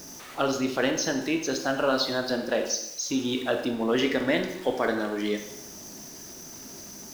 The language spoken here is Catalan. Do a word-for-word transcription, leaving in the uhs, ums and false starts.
Els diferents sentits estan relacionats entre ells, sigui etimològicament o per analogia.